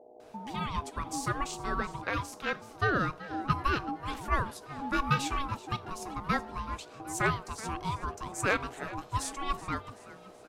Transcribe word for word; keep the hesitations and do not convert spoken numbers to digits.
Periods when summer snow and ice can thaw, and then refroze. By measuring the thickness of the melt layers, scientists are able to examine how the history of melt